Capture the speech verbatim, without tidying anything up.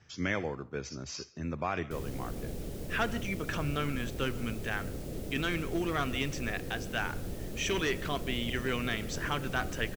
mail order business in the bodybuilding market. How did you become known as Doberman Dan? You're known all around the internet as that. Surely it can't be your real name, so how did that take